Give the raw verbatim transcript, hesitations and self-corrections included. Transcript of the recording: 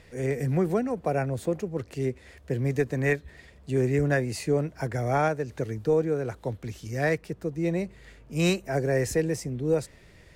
Eh, es muy bueno para nosotros porque permite tener, yo diría, una visión acabada del territorio, de las complejidades que esto tiene, y agradecerle sin dudas